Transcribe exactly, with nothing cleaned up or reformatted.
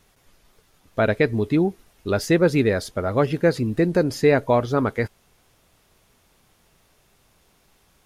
Per aquest motiu, les seves idees pedagògiques intenten ser acords amb aquesta.